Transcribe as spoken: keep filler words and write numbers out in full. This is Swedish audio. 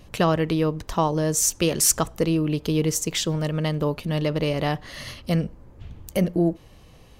klarer de å betale spelskatter i olika jurisdiktioner men ändå kunna leverera en, en